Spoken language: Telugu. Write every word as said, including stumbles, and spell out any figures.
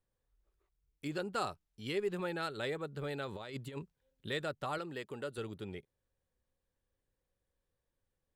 ఇదంతా ఏ విధమైన లయబద్ధమైన వాయిద్యం లేదా తాళం లేకుండా జరుగుతుంది.